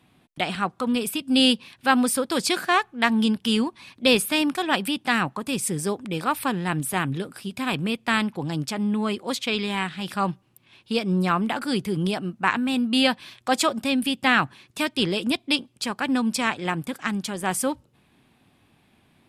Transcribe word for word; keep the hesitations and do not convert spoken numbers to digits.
Đại học Công nghệ Sydney và một số tổ chức khác đang nghiên cứu để xem các loại vi tảo có thể sử dụng để góp phần làm giảm lượng khí thải metan của ngành chăn nuôi Australia hay không. Hiện nhóm đã gửi thử nghiệm bã men bia có trộn thêm vi tảo theo tỷ lệ nhất định cho các nông trại làm thức ăn cho gia súc.